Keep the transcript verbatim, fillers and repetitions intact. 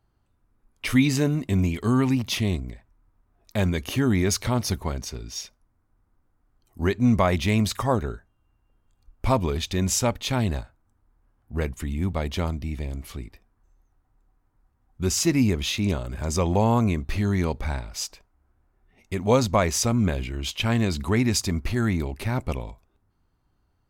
Treason in the Early Qing and the Curious Consequences. Written by James Carter. Published in SupChina. Read for you by John D. Van Fleet. The city of Xi'an has a long imperial past. It was by some measures China's greatest imperial capital.